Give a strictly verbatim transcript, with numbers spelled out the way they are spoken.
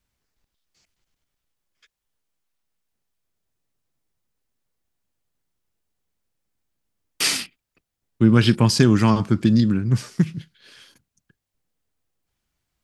Oui, moi j'ai pensé aux gens un peu pénibles.